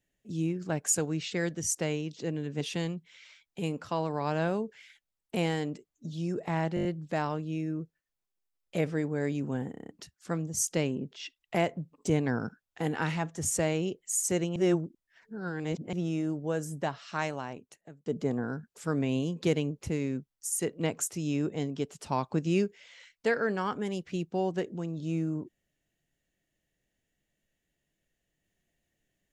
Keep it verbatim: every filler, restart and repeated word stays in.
you. Like, so we shared the stage in an event in Colorado, and you added value everywhere you went, from the stage, at dinner. And I have to say, sitting in the view was the highlight of the dinner for me, getting to sit next to you and get to talk with you. There are not many people that when you